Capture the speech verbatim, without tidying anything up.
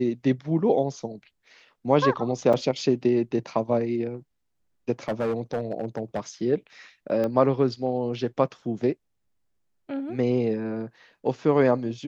des, des boulots ensemble. Moi, j'ai commencé à chercher des, des travails, euh, des travails en temps, en temps partiel. Euh, malheureusement, j'ai pas trouvé, Mhm. mais euh, au fur et à mesure,